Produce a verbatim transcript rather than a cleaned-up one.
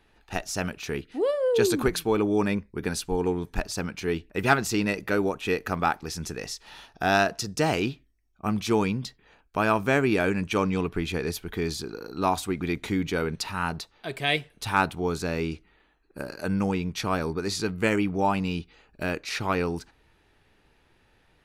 Pet Sematary. Woo! Just a quick spoiler warning, we're going to spoil all of Pet Sematary. If you haven't seen it, go watch it, come back, listen to this. Uh, today, I'm joined by our very own, and John, you'll appreciate this because last week we did Cujo and Tad. Okay. Tad was a uh, annoying child, but this is a very whiny uh, child.